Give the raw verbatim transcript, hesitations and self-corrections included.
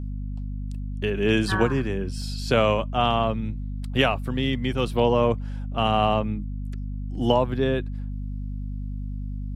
It is what it is. So, um, yeah, for me, Mythos Volo, um, loved it.